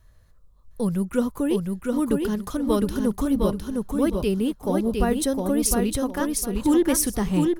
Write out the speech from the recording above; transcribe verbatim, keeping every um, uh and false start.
অনুগ্ৰহ কৰি মোৰ দোকানখন বন্ধ নকৰিব। মই তেনেই কম উপাৰ্জন কৰি চলি থকা ফুল বেচোঁতাহে।